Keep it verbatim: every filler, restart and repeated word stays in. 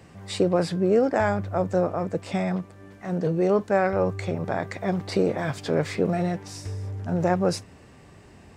She was wheeled out of the, of the camp, and the wheelbarrow came back empty after a few minutes, and that was